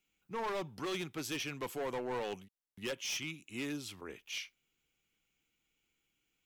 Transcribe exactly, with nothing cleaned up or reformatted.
nor a brilliant position before the world, yet she is rich.